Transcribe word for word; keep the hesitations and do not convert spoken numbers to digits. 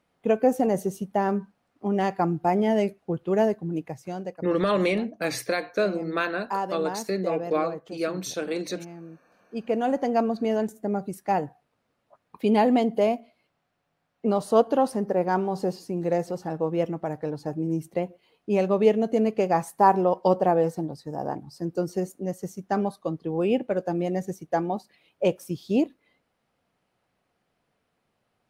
Creo que se necesita una campanya de cultura de comunicació. De Normalment es tracta d'un mànec a l'extrem del qual hi ha uns serrells... Y que no le tengamos miedo al sistema fiscal. Finalmente, nosotros entregamos esos ingresos al gobierno para que los administre y el gobierno tiene que gastarlo otra vez en los ciudadanos. Entonces, necesitamos contribuir, pero también necesitamos exigir